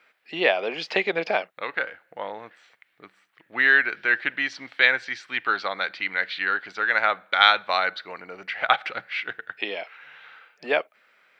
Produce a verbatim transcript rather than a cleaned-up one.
Yeah, they're just taking their time. Okay, well, it's, it's weird. There could be some fantasy sleepers on that team next year because they're going to have bad vibes going into the draft, I'm sure. Yeah. Yep.